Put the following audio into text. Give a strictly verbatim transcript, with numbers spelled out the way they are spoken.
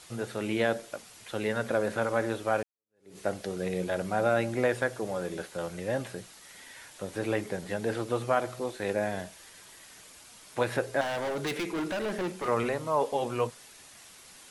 donde solía, solían atravesar varios barrios, tanto de la armada inglesa como de la estadounidense. Entonces la intención de esos dos barcos era pues uh, dificultarles el problema o, o bloquear